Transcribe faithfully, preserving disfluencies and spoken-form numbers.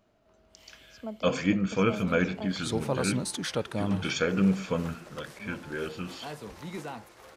Dass man Auf denkt, jeden dass Fall man vermeidet einfach dieses So verlassen Modell ist die Stadt die gar nicht. Unterscheidung von lackiert versus Also, wie gesagt,